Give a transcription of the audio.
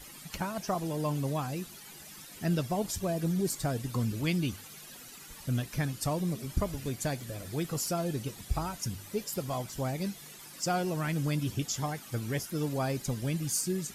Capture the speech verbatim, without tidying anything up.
car trouble along the way, and the Volkswagen was towed to Goondiwindi. The mechanic told him it would probably take about a week or so to get the parts and fix the Volkswagen, so Lorraine and Wendy hitchhiked the rest of the way to Wendy Sue's